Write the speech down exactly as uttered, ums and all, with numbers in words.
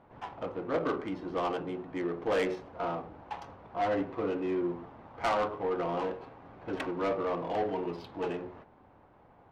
of the rubber pieces on it need to be replaced. Um, I already put a new power cord on it because the rubber on the old one was splitting.